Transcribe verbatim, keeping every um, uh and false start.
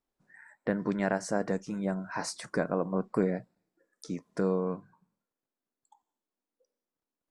dan punya rasa daging yang khas juga kalau menurutku ya. Gitu.